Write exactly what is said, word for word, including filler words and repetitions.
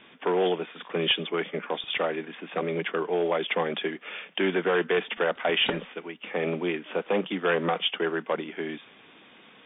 for all of us as clinicians working across Australia, this is something which we're always trying to do the very best for our patients that we can with. So thank you very much to everybody who's